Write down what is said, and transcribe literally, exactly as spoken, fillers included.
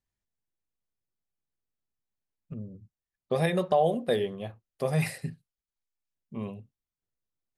Ừ. Tôi thấy nó tốn tiền nha, tôi thấy. Ừ.